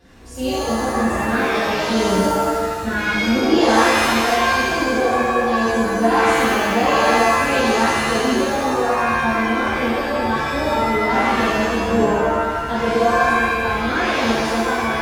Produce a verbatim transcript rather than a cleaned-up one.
si untuk mencerna R I. Nah, kemudian mereka itu juga mempunyai tugas sebagai R P ya, jadi dia mengeluarkan hormon untuk mengatur hubungan gaya hidup. Ada dua orang utama yang biasanya